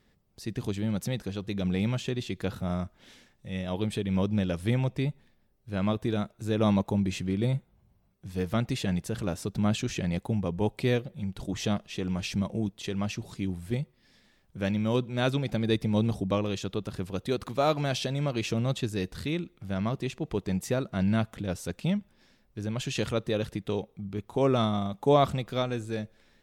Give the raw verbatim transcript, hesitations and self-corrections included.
עשיתי חושבים עם עצמי, התקשרתי גם לאמא שלי, שככה, ההורים שלי מאוד מלווים אותי, ואמרתי לה, זה לא המקום בשבילי, והבנתי שאני צריך לעשות משהו שאני אקום בבוקר עם תחושה של משמעות, של משהו חיובי, ואני מאוד, מאז ומתמיד הייתי מאוד מחובר לרשתות החברתיות, כבר מהשנים הראשונות שזה התחיל, ואמרתי, יש פה פוטנציאל ענק לעסקים, וזה משהו שהחלטתי ללכת איתו בכל הכוח, נקרא לזה,